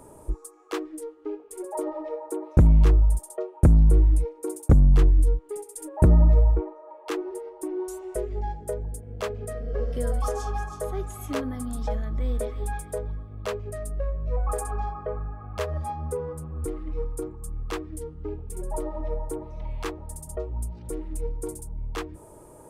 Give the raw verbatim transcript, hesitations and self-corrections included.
Ghost, sai de cima da minha geladeira.